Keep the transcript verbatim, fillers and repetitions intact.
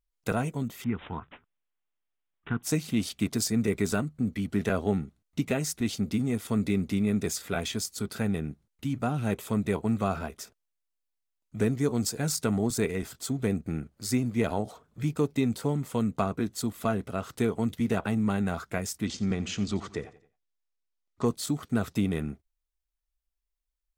drei und vier fort. Tatsächlich geht es in der gesamten Bibel darum, die geistlichen Dinge von den Dingen des Fleisches zu trennen, die Wahrheit von der Unwahrheit. Wenn wir uns erster Mose elf zuwenden, sehen wir auch, wie Gott den Turm von Babel zu Fall brachte und wieder einmal nach geistlichen Menschen suchte. Gott sucht nach denen,